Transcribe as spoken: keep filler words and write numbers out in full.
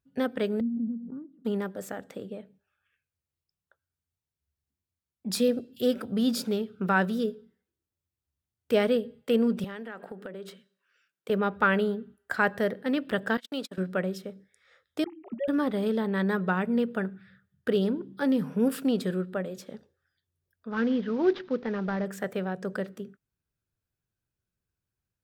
ના પ્રેગ્નન્સીના પાંચ મહિના પસાર થઈ ગયા. જેમ એક બીજને વાવીએ ત્યારે તેનું ધ્યાન રાખવું પડે છે. તેમાં પાણી, ખાતર અને પ્રકાશની જરૂર પડે છે. તે ઉદરમાં રહેલા નાના બાળને પણ પ્રેમ અને હૂંફની જરૂર પડે છે. વાણી રોજ પોતાના બાળક સાથે વાતો કરતી.